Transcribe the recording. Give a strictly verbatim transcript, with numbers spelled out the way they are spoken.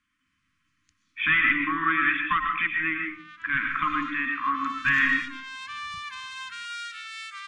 Shane Embury has positively commented on the ban.